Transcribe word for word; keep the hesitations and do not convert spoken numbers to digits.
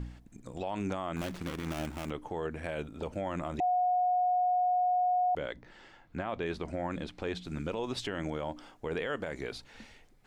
long gone nineteen eighty-nine Honda Accord had the horn on the airbag. Nowadays, the horn is placed in the middle of the steering wheel where the airbag is.